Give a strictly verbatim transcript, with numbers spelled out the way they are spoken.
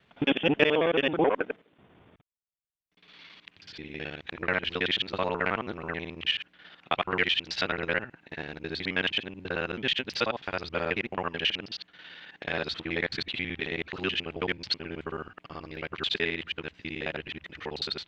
See, uh, congratulations all around and Range Operations Center there. And as we mentioned, uh, the mission itself has about eight more missions as we execute a collision avoidance maneuver on the upper stage with the attitude control system.